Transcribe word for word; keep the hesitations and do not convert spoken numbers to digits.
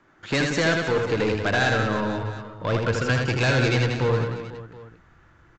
urgencia porque le dispararon o, o hay personas que claro que vienen por